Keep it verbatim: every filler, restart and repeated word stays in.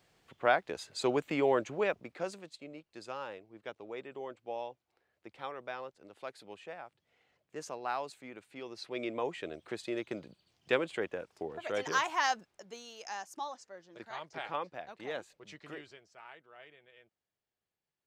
for practice. So with the Orange Whip, because of its unique design, we've got the weighted orange ball, the counterbalance, and the flexible shaft. This allows for you to feel the swinging motion, and Christina can demonstrate that for Perfect. us, right? And here. I have the uh, smallest version, the correct? Compact. The compact, okay. yes. Which you can Great. use inside, right? And, and